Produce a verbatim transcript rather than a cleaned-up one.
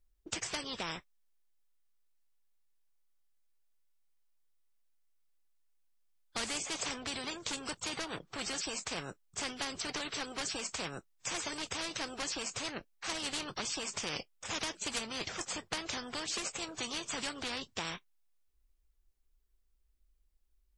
특성이다. 오데스 장비로는 긴급제동 보조 시스템, 전방초돌 경보 시스템, 차선 이탈 경보 시스템, 하이빔 어시스트, 사각지대 및 후측방 경보 시스템 등이 적용되어 있다.